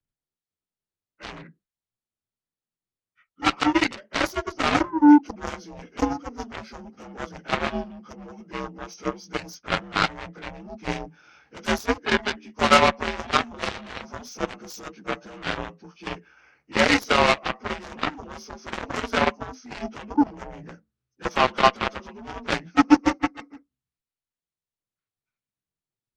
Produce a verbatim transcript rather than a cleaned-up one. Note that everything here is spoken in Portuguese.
Essa visão muito grande, eu nunca vi um cachorro tão mordendo, ela nunca mordeu, mostrou os dentes pra mim, pra ninguém. Eu tenho certeza que quando ela apanhou na rua, não sabe a pessoa que bateu nela, porque... E é isso, ela apanhou na rua, sofreu, mas ela confia em todo mundo, amiga. Eu falo que ela trata todo mundo bem.